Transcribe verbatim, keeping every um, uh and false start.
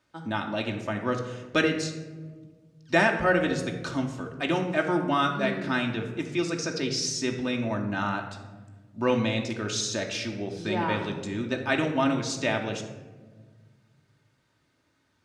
uh-huh. not like it and find it gross. But it's, that part of it is the comfort. I don't ever want that kind of, it feels like such a sibling or not romantic or sexual thing yeah. to be able to do that I don't want to establish